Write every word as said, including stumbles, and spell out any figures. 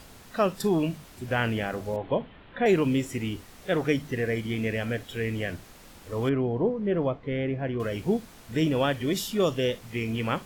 Khartoum, Sudan ya rũgongo, Cairo, Misiri, na rũgaitĩrĩra iria-inĩ rĩa Mediterranean. Rũĩ rũrũ nĩ rwa kerĩ harĩ ũraihu thĩinĩ wa njũĩ ciothe thĩ ng'ima